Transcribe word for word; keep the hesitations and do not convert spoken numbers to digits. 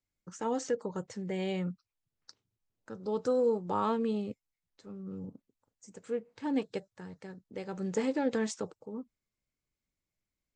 싸웠을 것 같은데 그러니까 너도 마음이 좀 진짜 불편했겠다. 그러니까 내가 문제 해결도 할 수 없고.